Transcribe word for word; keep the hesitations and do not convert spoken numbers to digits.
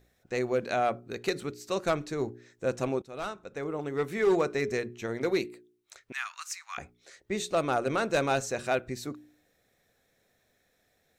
They would, uh, the kids would still come to the Talmud Torah, but they would only review what they did during the week. Now, let's see why.